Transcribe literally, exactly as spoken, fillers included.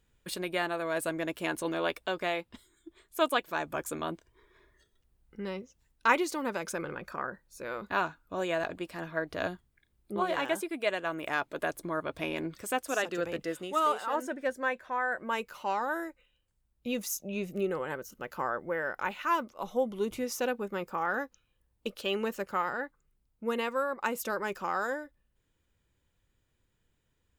And again, otherwise I'm going to cancel. And they're like, okay. So it's like five bucks a month. Nice. I just don't have X M in my car, so. Ah, well, yeah, that would be kind of hard to. Well, yeah. I guess you could get it on the app, but that's more of a pain because that's what Such I do at the Disney well, station. Well, also because my car, my car, you've you've you know what happens with my car, where I have a whole Bluetooth setup with my car. It came with the car. Whenever I start my car,